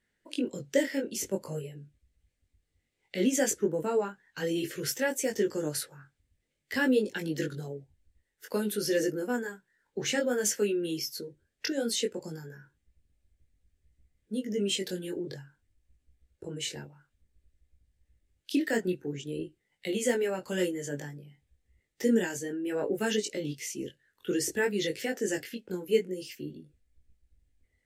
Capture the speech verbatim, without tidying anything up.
Takim oddechem i spokojem. Eliza spróbowała, ale jej frustracja tylko rosła. Kamień ani drgnął. W końcu zrezygnowana, usiadła na swoim miejscu, czując się pokonana. Nigdy mi się to nie uda, pomyślała. Kilka dni później Eliza miała kolejne zadanie. Tym razem miała uważać eliksir, który sprawi, że kwiaty zakwitną w jednej chwili.